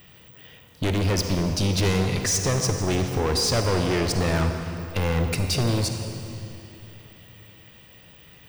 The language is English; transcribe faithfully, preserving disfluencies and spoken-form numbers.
Yuri has been DJing extensively for several years now and continues